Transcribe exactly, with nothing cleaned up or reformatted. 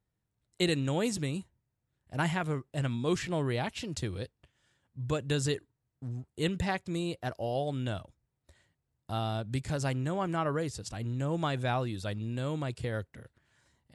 It annoys me, and I have a, an emotional reaction to it, but does it impact me at all? No. Uh, because I know I'm not a racist. I know my values. I know my character.